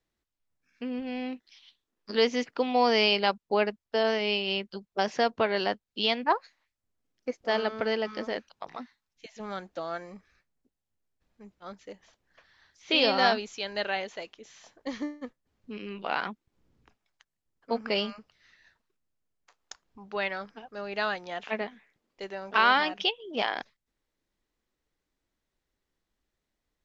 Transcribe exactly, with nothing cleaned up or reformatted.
Mm, tal vez es como de la puerta de tu casa para la tienda que está a la par de la casa Mm, de tu mamá. sí, es un montón. Entonces, Sí, sí, la va. visión de rayos X. Mm, va. Ok. Ujú. Bueno, Ah, me voy a ir a bañar. Para. Te tengo que Ah, dejar. ¿qué? Ya.